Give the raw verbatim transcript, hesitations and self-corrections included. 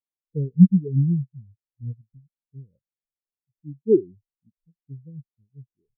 So into your new house, there's a back door. If you do, you take the vessel with you.